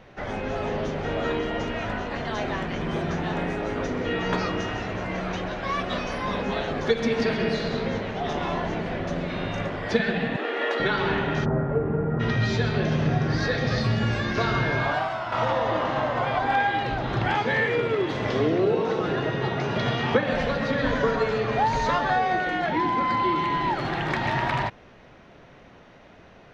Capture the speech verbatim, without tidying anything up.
Fifteen seconds. Ten, nine, seven, six, five, four, three, two, one. Fans, let's hear it for the Southern